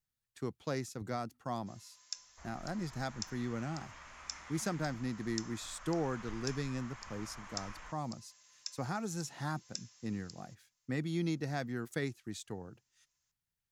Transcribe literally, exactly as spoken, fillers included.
to a place of God's promise. Now, that needs to happen for you and I. We sometimes need to be restored to living in the place of God's promise. So how does this happen in your life? Maybe you need to have your faith restored.